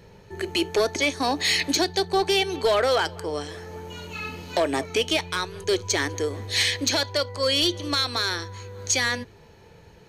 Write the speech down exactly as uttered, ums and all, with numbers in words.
विपद रे हो झतो कोगे एम गड़ो आकोआ ओनाते के आम दो चांदो झतो कोई मामा चांद